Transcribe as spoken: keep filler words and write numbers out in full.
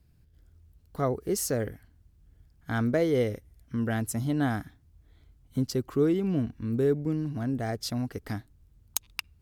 Kwaw Eser ambɛ yɛ mbrantehene a nkyekuro yi mu mbabun hɔn daakye ho keka.